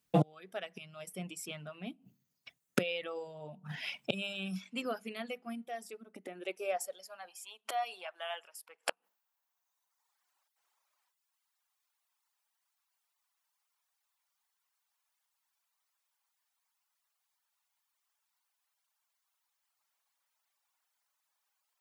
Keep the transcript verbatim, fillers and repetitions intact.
voy para que no estén diciéndome. Pero, eh, digo, a final de cuentas, yo creo que tendré que hacerles una visita y hablar al respecto.